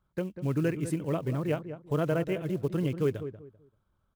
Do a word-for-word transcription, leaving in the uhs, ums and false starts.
Modular ᱤᱥᱤᱱ ᱚᱲᱟᱜ ᱵᱮᱱᱟᱣ ᱨᱮᱭᱟᱜ ᱦᱚᱨᱟ ᱫᱟᱨᱟᱭᱛᱮ ᱟᱹᱰᱤ ᱵᱚᱛᱚᱨᱤᱧ ᱟᱹᱭᱠᱟᱹᱣ ᱮᱫᱟ ᱾